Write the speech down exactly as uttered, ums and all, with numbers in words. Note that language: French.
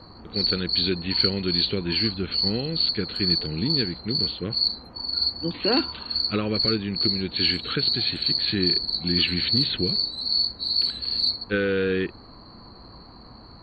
raconte un épisode différent de l'histoire des Juifs de France. Catherine est en ligne avec nous, bonsoir. Bonsoir. Alors on va parler d'une communauté juive très spécifique, c'est les Juifs niçois. Euh,